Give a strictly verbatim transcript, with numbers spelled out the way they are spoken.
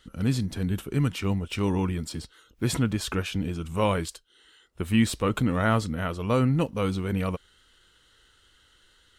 and is intended for immature, mature audiences. Listener discretion is advised. The views spoken are ours and ours alone, not those of any other.